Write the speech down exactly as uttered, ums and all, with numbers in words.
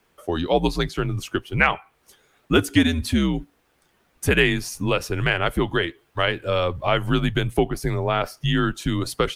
for you. All those links are in the description. Now, let's get into today's lesson. Man, I feel great, right? Uh, I've really been focusing the last year or two, especially